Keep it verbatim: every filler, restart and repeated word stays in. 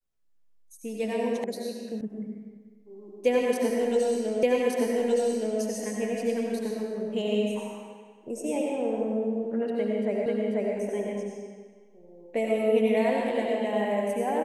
Sí, llegan muchos, llegan buscando los, los, llegan buscando los, los extranjeros, llegan buscando mujeres. Y sí, hay como un- unos premios allá, premios allá extraños. Pero en general, la, la ciudad